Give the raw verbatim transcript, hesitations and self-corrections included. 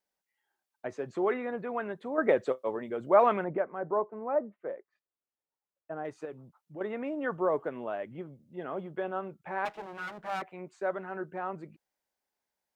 I said, so what are you going to do when the tour gets over? And he goes, well, I'm going to get my broken leg fixed. And I said, what do you mean your broken leg? You've, you know, you've been unpacking and unpacking seven hundred pounds of